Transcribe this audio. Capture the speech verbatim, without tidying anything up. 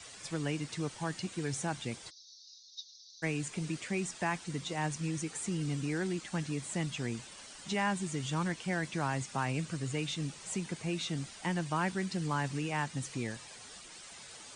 It's related to a particular subject. The phrase can be traced back to the jazz music scene in the early twentieth century. Jazz is a genre characterized by improvisation, syncopation, and a vibrant and lively atmosphere.